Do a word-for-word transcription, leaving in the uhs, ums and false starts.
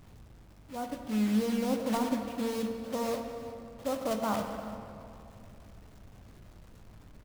What do you not want to talk, talk about?